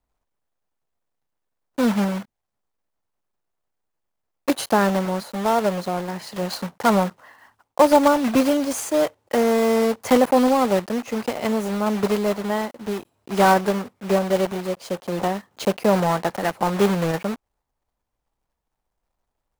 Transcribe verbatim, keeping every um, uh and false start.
Hı hı. üç tane mi olsun? Daha da mı zorlaştırıyorsun? Tamam. O zaman birincisi eee, telefonumu alırdım. Çünkü en azından birilerine bir yardım gönderebilecek şekilde. Çekiyor mu orada telefon bilmiyorum.